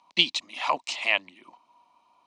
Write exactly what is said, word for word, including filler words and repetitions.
Beat me, how can you?